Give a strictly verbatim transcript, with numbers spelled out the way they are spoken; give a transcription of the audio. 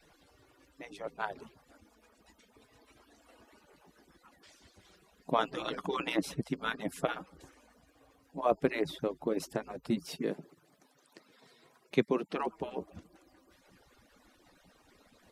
regionali. Quando alcune settimane fa ho appreso questa notizia, che purtroppo